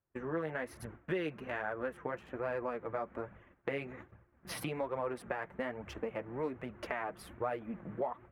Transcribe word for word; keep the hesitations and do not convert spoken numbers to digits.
It's really nice. It's a big cab. That's what I like about the big steam locomotives back then, which they had really big cabs while you walk